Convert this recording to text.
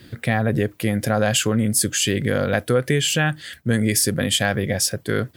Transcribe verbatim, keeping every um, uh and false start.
kell egyébként, ráadásul nincs szükség letöltésre, böngészőben is elvégezhető